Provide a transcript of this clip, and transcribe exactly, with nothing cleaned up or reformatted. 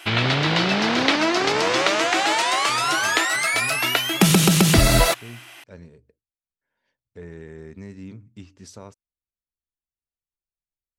Şey, hani, eee, ne diyeyim, ihtisas